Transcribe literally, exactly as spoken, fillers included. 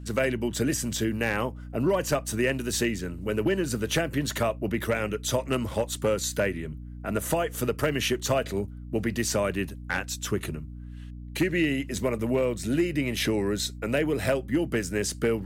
It's available to listen to now and right up to the end of the season, when the winners of the Champions Cup will be crowned at Tottenham Hotspur Stadium and the fight for the Premiership title will be decided at Twickenham. Q B E is one of the world's leading insurers and they will help your business build